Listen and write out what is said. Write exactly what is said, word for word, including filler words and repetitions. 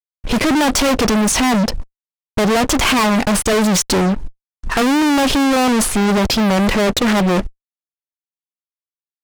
He could not take it in his hand, but let it hang as daisies do, only letting Lorna see that he meant her to have it.